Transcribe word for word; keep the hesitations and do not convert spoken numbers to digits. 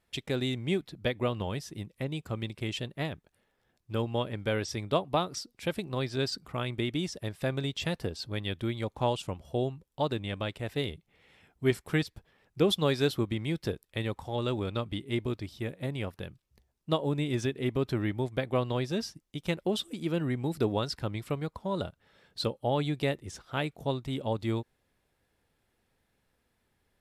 Magically mute background noise in any communication app. No more embarrassing dog barks, traffic noises, crying babies, and family chatters when you're doing your calls from home or the nearby cafe. With Krisp, those noises will be muted and your caller will not be able to hear any of them. Not only is it able to remove background noises, it can also even remove the ones coming from your caller. So all you get is high quality audio